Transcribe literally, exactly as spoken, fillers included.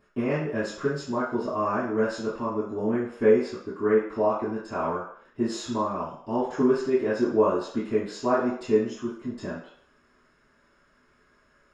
And as Prince Michael's eye rested upon the glowing face of the great clock in the tower, his smile, altruistic as it was, became slightly tinged with contempt.